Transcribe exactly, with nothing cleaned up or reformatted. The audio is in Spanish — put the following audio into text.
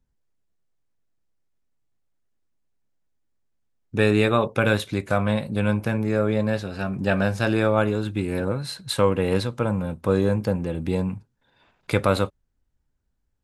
Ve, Diego, pero explícame, yo no he entendido bien eso, o sea, ya me han salido varios videos sobre eso, pero no he podido entender bien qué pasó.